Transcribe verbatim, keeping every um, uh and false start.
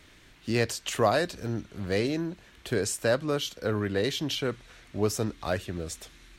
He had tried in vain to establish a relationship with an alchemist.